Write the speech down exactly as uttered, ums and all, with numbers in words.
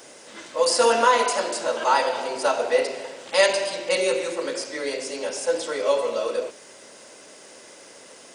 Oh, so in my attempt to liven things up a bit, and to keep any of you from experiencing a sensory overload of